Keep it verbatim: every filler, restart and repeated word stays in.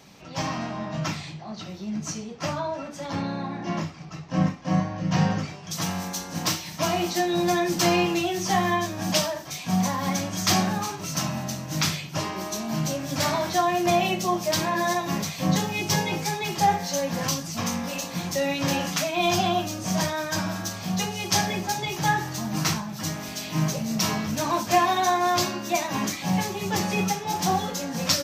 我却因此抖荡，为着能对面唱得太傷心，有點點留在你附近，終於真的真的不再有情意對你傾心，終於真的真的不同行，仍然我感恩，今天不知怎麼討厭了。